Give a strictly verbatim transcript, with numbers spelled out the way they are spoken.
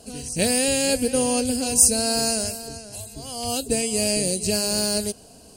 ابن الحسن آماده جنگ